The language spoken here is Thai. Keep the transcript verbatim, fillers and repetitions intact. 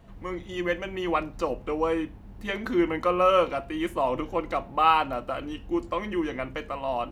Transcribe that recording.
มึงอีเวนต์มันมีวันจบด้วยเที่ยงคืนมันก็เลิกอะตีสองทุกคนกลับบ้านอะแต่อันนี้กูต้องอยู่อย่างนั้นไปตลอด